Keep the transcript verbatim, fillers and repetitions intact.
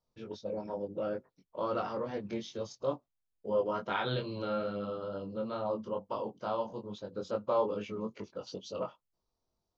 مش بصراحة والله. اه لا، هروح الجيش يا اسطى، و- وهتعلم آه، ان انا اضرب بقى وبتاع، واخد مسدسات بقى وابقى جنود في نفسي بصراحة.